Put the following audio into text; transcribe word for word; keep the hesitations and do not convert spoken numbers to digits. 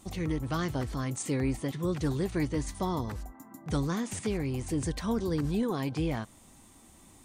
alternate Vivified series that will deliver this fall. The last series is a totally new idea.